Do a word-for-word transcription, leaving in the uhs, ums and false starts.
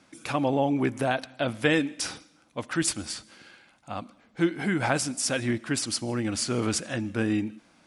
come along with that event of Christmas. Um, who, who hasn't sat here Christmas morning in a service and been